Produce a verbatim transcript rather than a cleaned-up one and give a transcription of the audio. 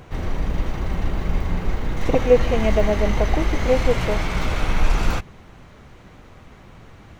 Приключения Дамазен Такуси, третья часть.